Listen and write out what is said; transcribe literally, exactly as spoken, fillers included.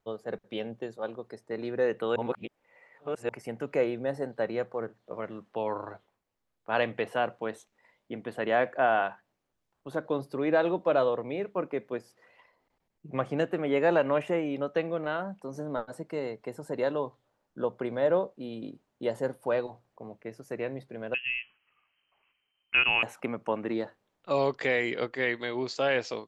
o serpientes o algo que esté libre de todo. O sea, que siento que ahí me asentaría por, por, por para empezar, pues, y empezaría a, pues, a construir algo para dormir, porque, pues, imagínate, me llega la noche y no tengo nada, entonces me hace que, que eso sería lo, lo primero, y, y hacer fuego, como que eso serían mis primeras que me pondría. Ok, ok, me gusta eso.